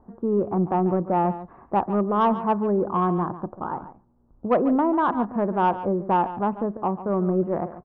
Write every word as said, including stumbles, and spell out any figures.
and Bangladesh that rely heavily on that supply. What you might not have heard about is that Russia is also a major exporter